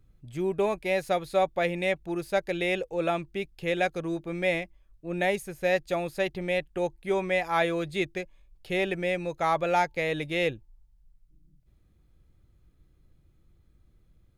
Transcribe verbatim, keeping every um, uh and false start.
जूडोकेँ सबसँ पहिने पुरुषक लेल ओलम्पिक खेलक रूपमे उन्नैस सए चौंसठिमे टोक्योमे आयोजित खेलमे मुकाबला कयल गेल।